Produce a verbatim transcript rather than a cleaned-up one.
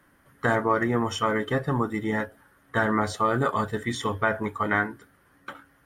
دربارهی مشارکت مدیریت در مسائل عاطفی صحبت میکنند.